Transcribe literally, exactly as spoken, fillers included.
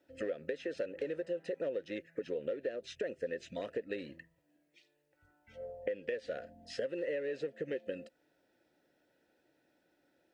through ambitious and innovative technology which will no doubt strengthen its market lead. Endesa, seven areas of commitment